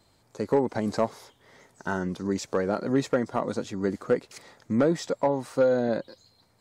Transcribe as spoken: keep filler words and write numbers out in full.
take all the paint off and respray that. The respraying part was actually really quick. Most of uh,